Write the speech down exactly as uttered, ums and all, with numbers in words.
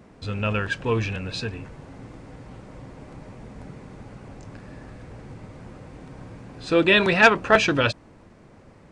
There's another explosion in the city. So again, we have a pressure vessel.